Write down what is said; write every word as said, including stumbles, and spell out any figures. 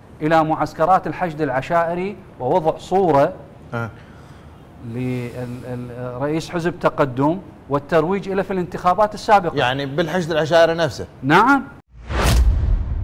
إلى معسكرات الحشد العشائري ووضع صورة أه. لرئيس حزب تقدم والترويج له في الانتخابات السابقة. يعني بالحشد العشائري نفسه؟ نعم.